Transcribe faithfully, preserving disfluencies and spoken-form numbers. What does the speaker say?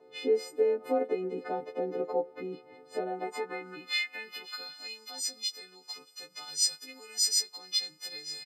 Este foarte indicat pentru copii să le învețe de mici, pentru că îi învață niște lucruri pe bază. Primul rând să se concentreze,